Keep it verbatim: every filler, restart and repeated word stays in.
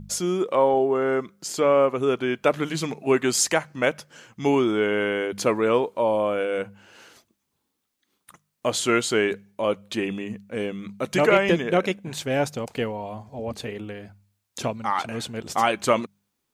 side, og øh, så, hvad hedder det, der blev ligesom rykket skakmat mod øh, Tyrell og, øh, og Cersei og Jaime. Øhm, og det nok, gør ikke egentlig, den, nok ikke den sværeste opgave at overtale øh, Tommen til noget som helst. Nej, Tom,